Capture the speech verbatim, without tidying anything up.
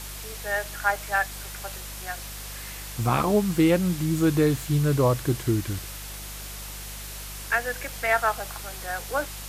diese Treibjagd zu protestieren. Warum werden diese Delfine dort getötet? Also es gibt mehrere Gründe. Ursprünglich